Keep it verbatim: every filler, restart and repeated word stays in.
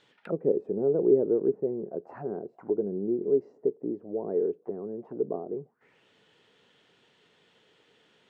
Okay, so now that we have everything attached, we're going to neatly stick these wires down into the body.